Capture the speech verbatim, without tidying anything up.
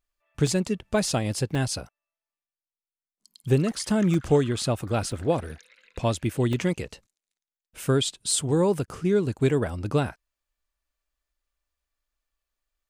Presented by Science at NASA. The next time you pour yourself a glass of water, pause before you drink it. First, swirl the clear liquid around the glass.